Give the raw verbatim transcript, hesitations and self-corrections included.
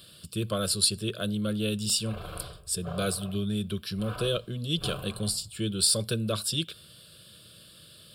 Par la société Animalia Édition. Cette base de données documentaire unique est constituée de centaines d'articles